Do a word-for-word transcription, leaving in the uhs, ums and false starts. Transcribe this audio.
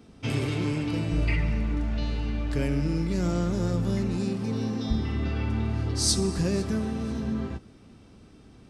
കന്യാവനിയിൽ സുഖദം